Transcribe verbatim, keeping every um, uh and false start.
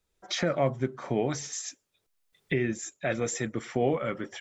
The structure of the course is, as I said before, over